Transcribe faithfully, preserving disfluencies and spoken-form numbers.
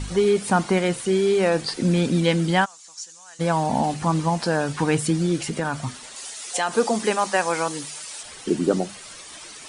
de s'intéresser, euh, mais il aime bien forcément aller en, en point de vente pour essayer, et cetera, quoi. C'est un peu complémentaire aujourd'hui. Évidemment.